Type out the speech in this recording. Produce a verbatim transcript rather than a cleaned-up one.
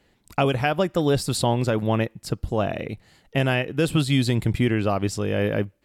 I would have like the list of songs I wanted to play. And I this was using computers, obviously. I, I